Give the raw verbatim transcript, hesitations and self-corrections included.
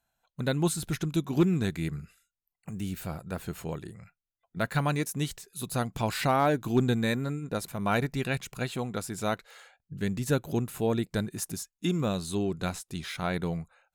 Und dann muss es bestimmte Gründe geben, die dafür vorliegen. Und da kann man jetzt nicht sozusagen pauschal Gründe nennen, das vermeidet die Rechtsprechung, dass sie sagt, wenn dieser Grund vorliegt, dann ist es immer so, dass die Scheidung